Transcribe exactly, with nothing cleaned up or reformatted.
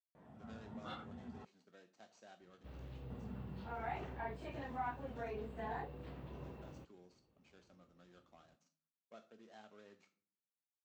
The very modern organization is the very tech-savvy organization. All right, our chicken and broccoli braid is done. Best tools. I'm sure some of them are your clients. But for the average